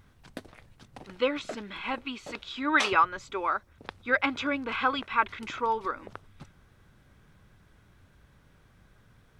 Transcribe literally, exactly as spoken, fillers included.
There's some heavy security on this door. You're entering the helipad control room.